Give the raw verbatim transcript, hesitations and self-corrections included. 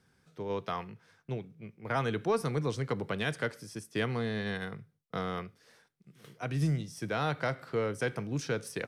то там, ну, рано или поздно мы должны как бы понять, как эти системы э, объединить, да, как взять там лучшее от всех.